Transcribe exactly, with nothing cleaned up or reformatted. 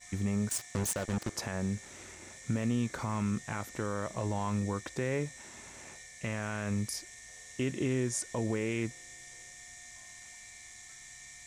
evenings from seven to ten. Many come after a long workday, and it is a way